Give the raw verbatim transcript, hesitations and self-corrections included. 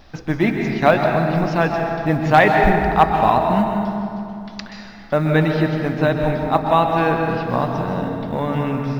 das bewegt sich halt und ich muss halt den Zeitpunkt abwarten. Ähm, wenn ich jetzt den Zeitpunkt abwarte, ich warte und